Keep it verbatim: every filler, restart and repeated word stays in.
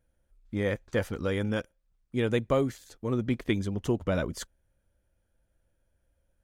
Yeah, definitely. And that, you know, they both, one of the big things, and we'll talk about that with